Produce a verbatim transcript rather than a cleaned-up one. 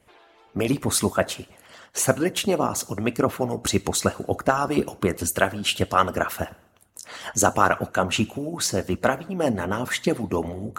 Milí posluchači, srdečně vás od mikrofonu při poslechu Oktávy opět zdraví Štěpán Grafe. Za pár okamžiků se vypravíme na návštěvu domů,